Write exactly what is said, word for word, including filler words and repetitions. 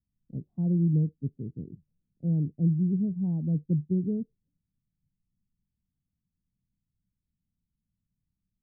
Like, how do we make decisions? And and we have had, like, the biggest